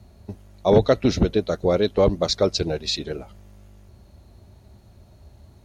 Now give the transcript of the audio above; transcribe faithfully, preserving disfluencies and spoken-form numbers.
Abokatuz betetako aretoan bazkaltzen ari zirela.